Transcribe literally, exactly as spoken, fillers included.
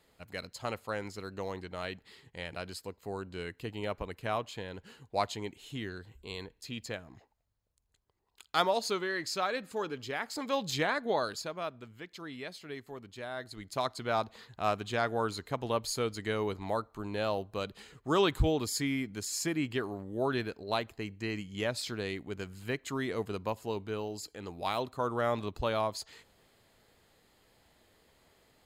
I've got a ton of friends that are going tonight, and I just look forward to kicking up on the couch and watching it here in T-Town. I'm also very excited for the Jacksonville Jaguars. How about the victory yesterday for the Jags? We talked about uh, the Jaguars a couple episodes ago with Mark Brunell, but really cool to see the city get rewarded like they did yesterday with a victory over the Buffalo Bills in the wild card round of the playoffs.